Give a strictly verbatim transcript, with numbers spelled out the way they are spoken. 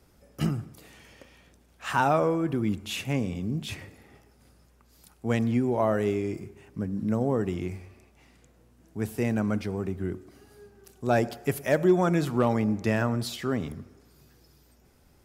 How do we change when you are a minority within a majority group? Like, if everyone is rowing downstream,